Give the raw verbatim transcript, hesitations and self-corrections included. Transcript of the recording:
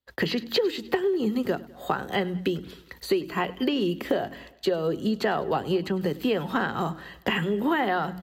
可是就是当年那个黄安病，所以他立刻就依照网页中的电话哦，赶快哦